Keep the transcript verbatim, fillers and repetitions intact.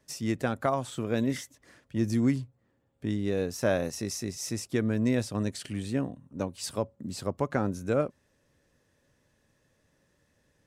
s'il était encore souverainiste. Puis il a dit oui. Puis euh, ça, c'est, c'est, c'est ce qui a mené à son exclusion. Donc, il sera, il sera pas candidat.